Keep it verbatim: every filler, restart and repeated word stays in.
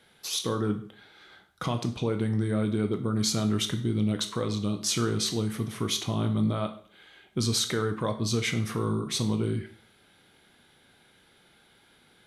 started contemplating the idea that Bernie Sanders could be the next president seriously for the first time, and that is a scary proposition for somebody